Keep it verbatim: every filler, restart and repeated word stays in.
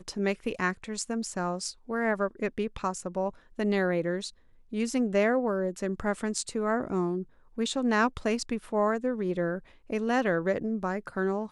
to make the actors themselves, wherever it be possible, the narrators, using their words in preference to our own, we shall now place before the reader a letter written by Colonel